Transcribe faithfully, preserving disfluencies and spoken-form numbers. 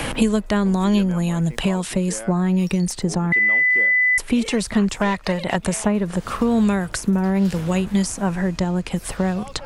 He looked down longingly on the pale face lying against his arm. His features contracted at the sight of the cruel marks marring the whiteness of her delicate throat.